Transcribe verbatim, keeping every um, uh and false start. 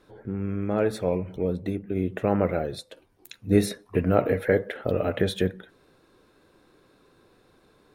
Marisol was deeply traumatized; this did not affect her artistic